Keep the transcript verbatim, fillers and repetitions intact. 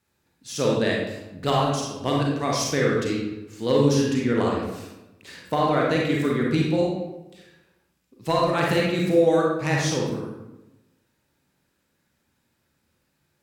so that God's abundant prosperity flows into your life. Father, I thank you for your people. Father, I thank you for Passover.